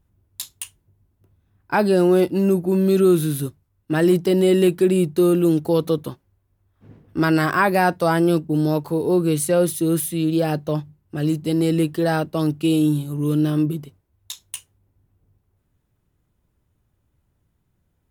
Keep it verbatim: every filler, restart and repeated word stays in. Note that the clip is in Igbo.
A ga-enwe nnukwu mmiri ozuzo malite n'elekere itoolu nke ụtụtụ, mana a ga-atụ anya okpomọkụ oge Celsius iri atọ malite n'elekere atọ nke ehihie ruo na mgbede.